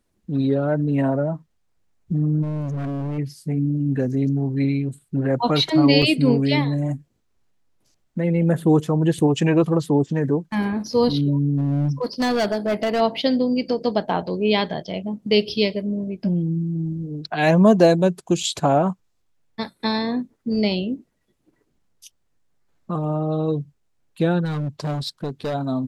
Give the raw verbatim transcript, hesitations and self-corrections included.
याद नहीं आ रहा। हम्म, रणवीर सिंह गली मूवी रैपर था ऑप्शन दे वो ही उस दूं मूवी क्या? में। नहीं नहीं, मैं सोच रहा हूँ, मुझे सोचने दो, थोड़ा सोचने दो। हाँ सोच लो। हम्म, सोचना ज्यादा बेटर है, ऑप्शन दूंगी तो तो बता दोगे, याद आ जाएगा, देखिए अगर मूवी तो। हम्म, अहमद अहमद कुछ था। हाँ हाँ, नहीं। आ, क्या नाम था उसका, क्या नाम